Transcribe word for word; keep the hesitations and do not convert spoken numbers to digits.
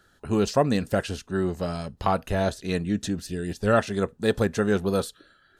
who is from the Infectious Groove uh, podcast and YouTube series. They're actually going to, they play trivias with us